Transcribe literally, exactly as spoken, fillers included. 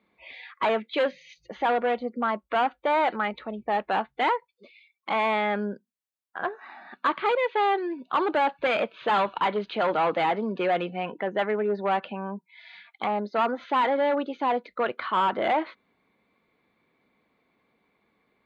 I have just celebrated my birthday, my twenty-third birthday. Um, I kind of, um, on the birthday itself, I just chilled all day. I didn't do anything because everybody was working. Um, so on the Saturday, we decided to go to Cardiff.